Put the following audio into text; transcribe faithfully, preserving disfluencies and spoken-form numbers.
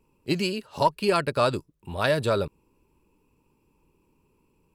ఇది హాకీ ఆట కాదు, మాయాజాలం.